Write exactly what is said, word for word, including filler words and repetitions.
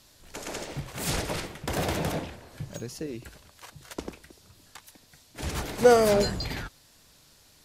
Era esse aí. Não!